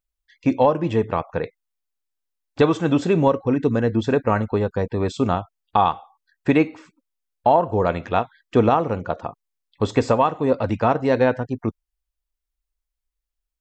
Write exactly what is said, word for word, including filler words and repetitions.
कि और भी जय प्राप्त करे। जब उसने दूसरी मोहर खोली तो मैंने दूसरे प्राणी को यह कहते हुए सुना, आ। फिर एक और घोड़ा निकला जो लाल रंग का था। उसके सवार को यह अधिकार दिया गया था कि